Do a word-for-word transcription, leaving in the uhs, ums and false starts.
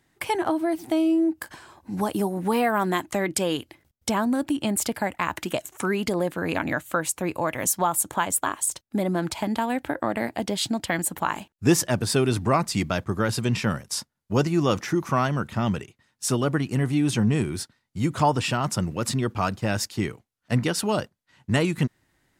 can overthink what you'll wear on that third date. Download the Instacart app to get free delivery on your first three orders while supplies last. Minimum ten dollars per order. Additional terms apply. This episode is brought to you by Progressive Insurance. Whether you love true crime or comedy, celebrity interviews or news, you call the shots on what's in your podcast queue. And guess what? Now you can...